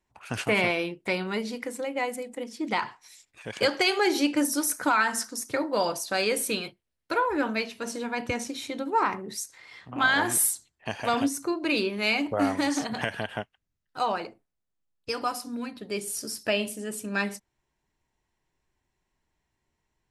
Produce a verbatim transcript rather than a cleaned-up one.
Tem, tem umas dicas legais aí pra te dar. Eu tenho umas dicas dos clássicos que eu gosto. Aí, assim, provavelmente você já vai ter assistido vários. Ah, vamos. Mas vamos descobrir, né? Vamos. Olha, eu gosto muito desses suspenses, assim, mais